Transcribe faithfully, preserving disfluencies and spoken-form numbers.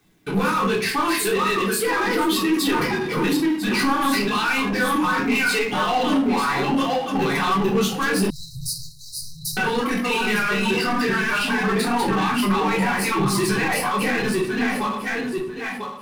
Wow, the Trumps, the, the, the, yeah, the Trumps did too. The Trumps lied their financing all the while Obama was president. Look at the, uh, the Trump International Hotel box from the White House. Is it that? Okay, is it that? Okay, is it that?